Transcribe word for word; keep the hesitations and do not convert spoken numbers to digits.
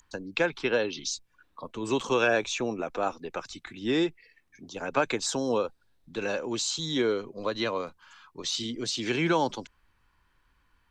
syndicales qui réagissent. Quant aux autres réactions de la part des particuliers, je ne dirais pas qu'elles sont euh, de la, aussi, euh, on va dire, euh, aussi, aussi virulentes.